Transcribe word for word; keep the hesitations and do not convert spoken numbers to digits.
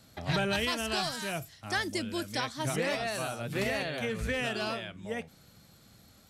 Mela jiena naħseb. Tant ibbutta ħasbos. Jekk vera, jekk